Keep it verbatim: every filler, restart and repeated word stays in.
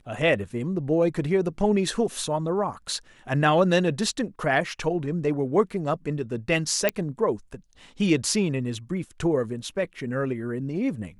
Ahead of him the boy could hear the pony's hoofs on the rocks, and now and then a distant crash told him they were working up into the dense second growth that he had seen in his brief tour of inspection earlier in the evening.